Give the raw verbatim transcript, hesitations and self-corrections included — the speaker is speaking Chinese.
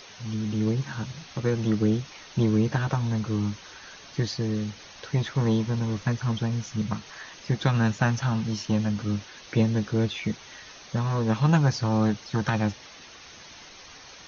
李李维他啊，不是李维李维搭档那个，就是推出了一个那个翻唱专辑嘛，就专门翻唱一些那个别人的歌曲，然后然后那个时候就大家。